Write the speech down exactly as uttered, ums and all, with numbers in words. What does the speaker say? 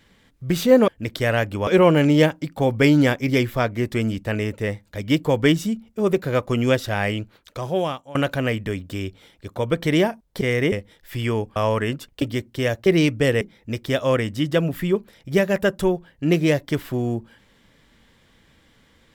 Mbica ĩno nĩ kĩarangi wa ĩronania ikombe inya iria ibangĩtwo inyitanĩte. Kaingĩ ikombe ici ihũthĩkaga kũnyua cai, kahũa ona kana indo ingĩ. Gĩkombe kĩrĩa kerĩ biũ orange, kĩngĩ kĩa kĩrĩ mbere nĩ kĩa orange njamu biũ, gĩa gatatũ nĩ gĩa kĩbuu.